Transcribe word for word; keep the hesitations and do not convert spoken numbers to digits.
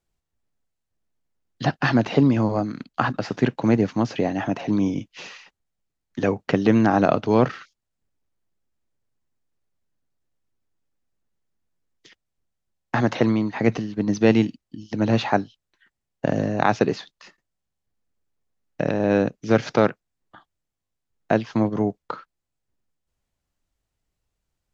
لا، احمد حلمي هو احد اساطير الكوميديا في مصر. يعني احمد حلمي لو اتكلمنا على ادوار، احمد حلمي من الحاجات اللي بالنسبه لي اللي ملهاش حل. آه عسل اسود، آه ظرف طارق، الف مبروك.